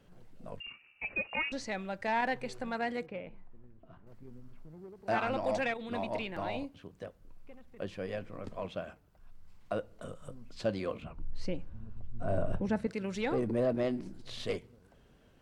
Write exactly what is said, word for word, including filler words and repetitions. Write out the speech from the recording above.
No. Us sembla que ara aquesta medalla què? Ara ah, la no, posareu en una no, vitrina, no, oi? No, escolteu, això ja és una cosa uh, uh, seriosa. Sí. Uh, Us ha fet il·lusió? Primerament, sí.